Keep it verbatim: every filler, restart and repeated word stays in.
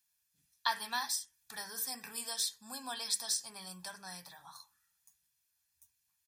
Además, producen ruidos muy molestos en el entorno de trabajo.